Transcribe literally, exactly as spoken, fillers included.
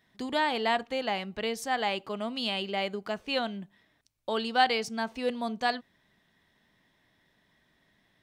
el arte, la empresa, la economía y la educación. Olivares nació en Montalvo.